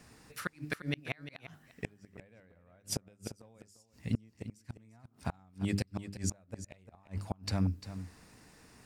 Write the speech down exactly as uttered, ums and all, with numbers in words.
pretty booming area. It is a great area, right? So there's, there's always new things coming up, um, new technologies out there, A I, quantum,